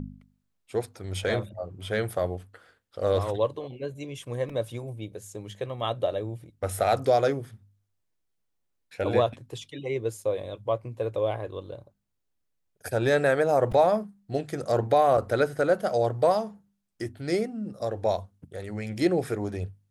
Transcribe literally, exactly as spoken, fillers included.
شفت؟ مش ف- هينفع، مش هينفع بوفون. ما خلاص. هو برضه الناس دي مش مهمة في يوفي، بس المشكلة انهم عدوا على يوفي. بس عدوا على يوفي. خلينا، هو التشكيلة ايه بس يعني اربعة اتنين تلاتة واحد ولا؟ خلينا نعملها أربعة، ممكن أربعة تلاتة تلاتة أو أربعة اتنين أربعة، يعني وينجين وفرودين.